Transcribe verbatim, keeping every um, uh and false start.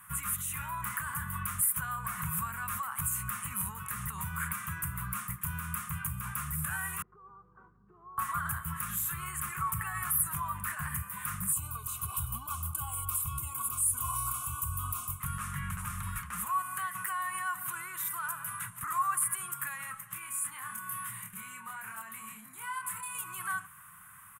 Девчонка стала воровать, и вот итог. Далеко от дома, жизнь ругая звонко, девочка мотает первый срок. Вот такая вышла простенькая песня, и морали нет в ней ни на